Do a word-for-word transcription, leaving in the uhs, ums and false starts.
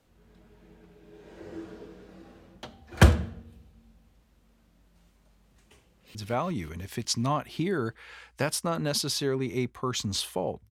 Its value, and if it's not here, that's not necessarily a person's fault.